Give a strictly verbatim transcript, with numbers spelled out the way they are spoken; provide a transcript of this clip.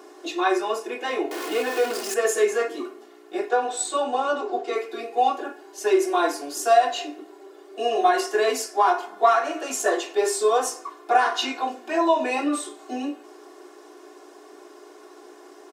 vinte mais onze, trinta e um. E ainda temos dezesseis aqui. Então, somando, o que que tu encontra? seis mais um, sete. um mais três, quatro. quarenta e sete pessoas praticam pelo menos um